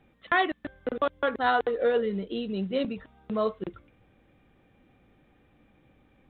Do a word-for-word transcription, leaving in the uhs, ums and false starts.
Titus was cloudy early in the evening, then becomes mostly